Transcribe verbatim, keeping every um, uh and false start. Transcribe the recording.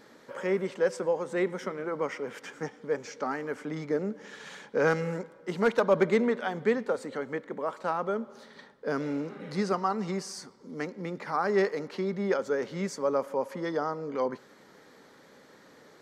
Predigt letzte Woche sehen wir schon in der Überschrift, wenn Steine fliegen. Ich möchte aber beginnen mit einem Bild, das ich euch mitgebracht habe. Dieser Mann hieß Minkaye Enkhedi, also er hieß, weil er vor vier Jahren, glaube ich,